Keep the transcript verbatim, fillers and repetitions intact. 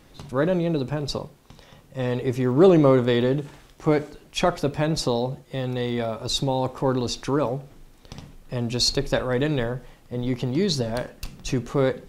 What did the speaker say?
right on the end of the pencil. And if you're really motivated, put chuck the pencil in a, uh, a small cordless drill and just stick that right in there, and you can use that to put